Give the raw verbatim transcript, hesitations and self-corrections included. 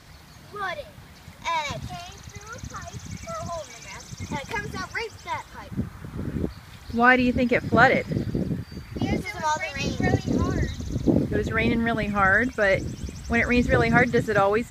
flooded. And it came through a pipe, a hole in the ground, and it comes out right to that pipe. Why do you think it flooded? Because it was raining really hard. It was raining really hard, but when it rains really hard, does it always